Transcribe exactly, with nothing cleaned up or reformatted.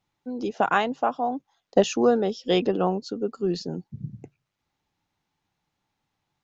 die Vereinfachung der Schulmilchregelung zu begrüßen.